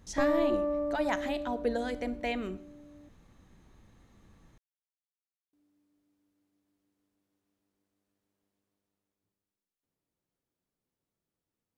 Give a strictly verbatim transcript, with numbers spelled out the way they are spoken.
ใช่ก็อยากให้เอาไปเลยเต็มๆ